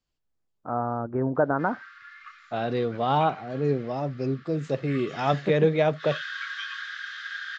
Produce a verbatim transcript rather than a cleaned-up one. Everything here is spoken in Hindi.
आ, गेहूं का दाना। अरे वाह, अरे वाह, बिल्कुल सही। आप कह रहे हो कि आप क...